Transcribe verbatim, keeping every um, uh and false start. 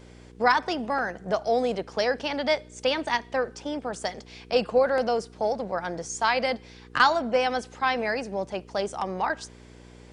Bradley Byrne, the only declared candidate, stands at thirteen percent. A quarter of those polled were undecided. Alabama's primaries will take place on March